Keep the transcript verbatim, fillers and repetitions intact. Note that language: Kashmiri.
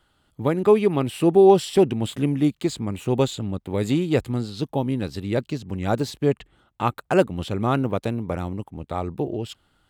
وۄں گوٚو، یہِ منصوٗبہٕ اوس سیوٚد مسلم لیگ کِس منصوٗبس مُتوٲزی، یَتھ منٛز زٕ قومی نظریہ کِس بُنیادس پٮ۪ٹھ اکھ الگ مُسلمان وطن بناونُک مُطالبہٕ اوس۔